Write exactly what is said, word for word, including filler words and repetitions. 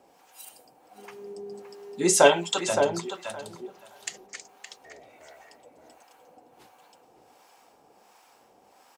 Devi stare molto attento, molto attento.